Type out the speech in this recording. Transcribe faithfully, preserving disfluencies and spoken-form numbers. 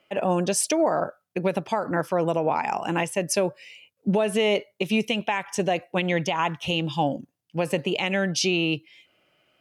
had owned a store with a partner for a little while. And I said, so was it, if you think back to like when your dad came home, was it the energy